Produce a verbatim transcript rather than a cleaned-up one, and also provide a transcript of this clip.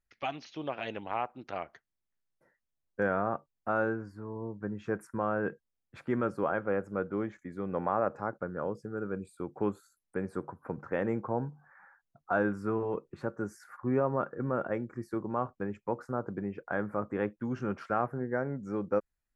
spannst du nach einem harten Tag? Ja, also wenn ich jetzt mal, ich gehe mal so einfach jetzt mal durch, wie so ein normaler Tag bei mir aussehen würde, wenn ich so kurz, wenn ich so vom Training komme. Also ich habe das früher mal immer eigentlich so gemacht, wenn ich Boxen hatte, bin ich einfach direkt duschen und schlafen gegangen, so